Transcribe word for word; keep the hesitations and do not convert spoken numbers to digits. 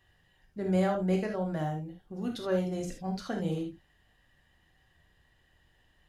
Le maire mégalomane voudrait les entraîner